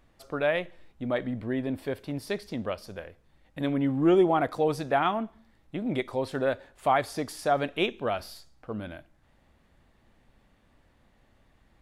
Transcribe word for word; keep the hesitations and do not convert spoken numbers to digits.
per day, you might be breathing fifteen, sixteen breaths a day. And then when you really want to close it down, you can get closer to five, six, seven, eight breaths per minute.